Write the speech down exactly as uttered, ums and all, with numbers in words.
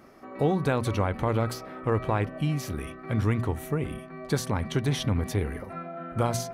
All Delta Dry products are applied easily and wrinkle-free, just like traditional material. Thus,